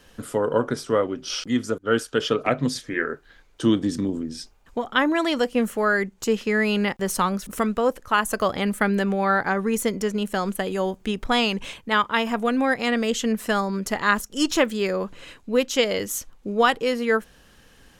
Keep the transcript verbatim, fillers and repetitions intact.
for orchestra, which gives a very special atmosphere to these movies. Well, I'm really looking forward to hearing the songs from both classical and from the more uh, recent Disney films that you'll be playing. Now, I have one more animation film to ask each of you, which is, what is your